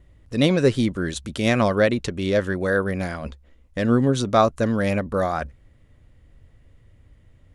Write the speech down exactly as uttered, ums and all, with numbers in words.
The name of the Hebrews began already to be everywhere renowned, and rumors about them ran abroad.